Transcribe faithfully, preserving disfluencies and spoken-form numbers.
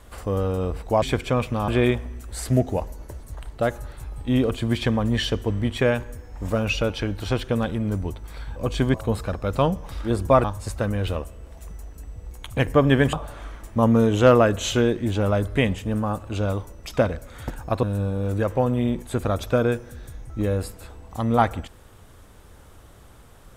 wkłada się wciąż na bardziej smukła, tak? I oczywiście ma niższe podbicie, węższe, czyli troszeczkę na inny but. Oczywiście taką skarpetą jest bardziej w systemie żel. Jak pewnie większość, mamy żel trzy i żel pięć, nie ma żel cztery. A to w Japonii cyfra cztery jest unlucky.